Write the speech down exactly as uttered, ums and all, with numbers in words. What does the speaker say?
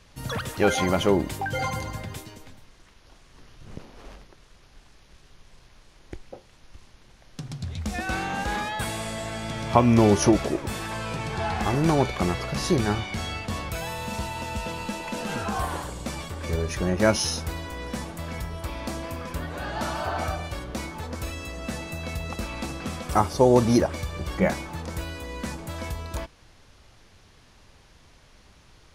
よし行きましょう。反応証拠。あんな音か懐かしいな。よろしくお願いします。あ、総合 D だ。オッケー。